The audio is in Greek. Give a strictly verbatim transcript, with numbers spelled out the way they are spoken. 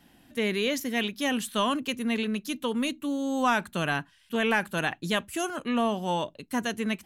εταιρείες, τη γαλλική Alstom και την ελληνική τομή του Άκτορα, του Ελάκτορα. Για ποιον λόγο, κατά την